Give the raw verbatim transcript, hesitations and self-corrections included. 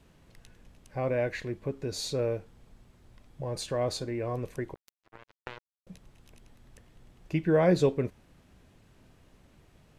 how to actually put this uh, monstrosity on the frequency. Keep your eyes open.